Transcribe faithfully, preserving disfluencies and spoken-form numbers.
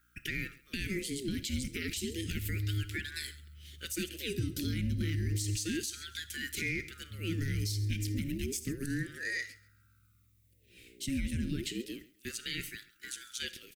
Again, here's as much as action and effort that I put in it. It's like if you go climb the ladder of success and get to the top and then you realize it's been against the wrong. So here's what I want you to do. As an effort, as an executive.